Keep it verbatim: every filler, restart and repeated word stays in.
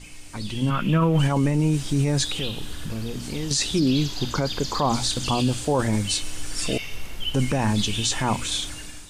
I do not know how many he has killed, but it is he who cut the cross upon the foreheads for the badge of his house.